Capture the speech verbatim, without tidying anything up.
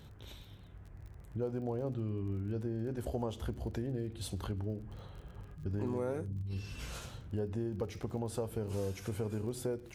Il y a des moyens de... Il y a des, il y a des fromages très protéinés qui sont très bons. Il y a des... Ouais. Il y a des... Bah, tu peux commencer à faire... Tu peux faire des recettes.